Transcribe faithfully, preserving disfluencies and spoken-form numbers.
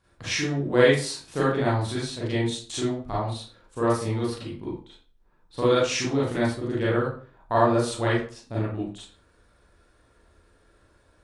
A shoe weighs thirteen ounces against two pounds for a single ski boot. So that shoe and flange put together are less weight than a boot.